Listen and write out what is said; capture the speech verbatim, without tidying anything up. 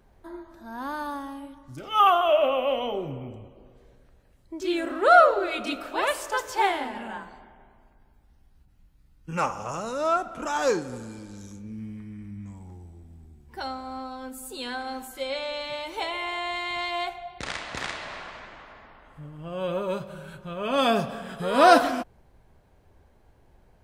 Zone di rui di questa terra. La prego. Conscience. Ah, ah, ah.